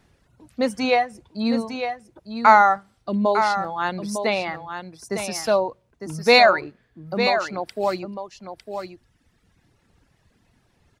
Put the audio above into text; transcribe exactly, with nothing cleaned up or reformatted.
Miss Diaz, you, Miss Diaz, you are emotional. Are I understand. Emotional. I understand. This is so this is very, so very emotional for you. Emotional for you.